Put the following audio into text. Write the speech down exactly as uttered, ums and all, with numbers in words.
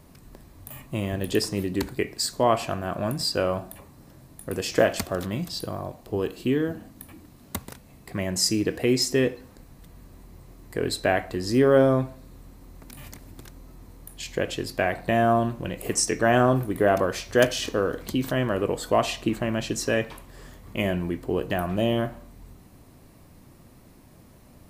And I just need to duplicate the squash on that one, so, or the stretch, pardon me. So I'll pull it here, Command C to paste it, goes back to zero, stretches back down. When it hits the ground, we grab our stretch or keyframe, our little squash keyframe, I should say, and we pull it down there.